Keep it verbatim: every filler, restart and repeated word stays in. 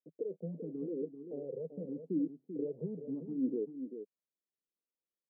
ಚಿತ್ರಕೂಟದೊಳೆ ರಸ ರುಚಿ ರಘುದ್ವಹಂಗೆ